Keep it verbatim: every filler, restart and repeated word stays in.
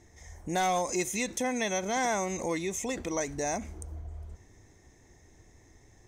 Now, if you turn it around or you flip it like that,